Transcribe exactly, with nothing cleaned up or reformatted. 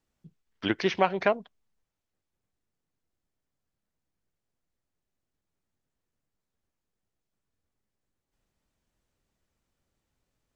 glücklich machen kann?